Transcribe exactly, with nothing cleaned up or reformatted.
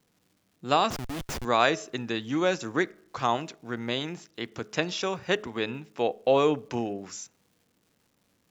Last week's rise in the U S rig count remains a potential headwind for oil bulls.